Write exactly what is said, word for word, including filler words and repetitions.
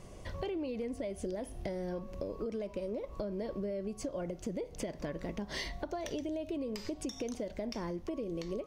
ഒരു മീഡിയം സൈസുള്ള ഉരുളക്കിഴങ്ങ് ഒന്ന് വേവിച്ച് ഉടച്ചത് ചേർത്ത് കൊടുക്കാം കേട്ടോ. അപ്പോൾ ഇതിലേക്ക് നിങ്ങൾക്ക് ചിക്കൻ ചേർക്കാൻ താല്പര്യമില്ലെങ്കിൽ